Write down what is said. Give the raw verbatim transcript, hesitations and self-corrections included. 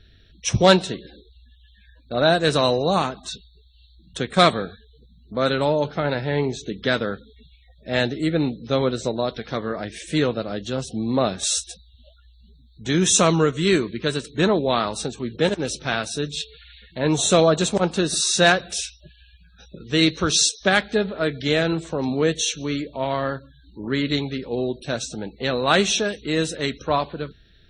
twenty. Now that is a lot to cover, but it all kind of hangs together. And even though it is a lot to cover, I feel that I just must do some review, because it's been a while since we've been in this passage. And so I just want to set the perspective again from which we are reading the Old Testament. Elisha is a prophet of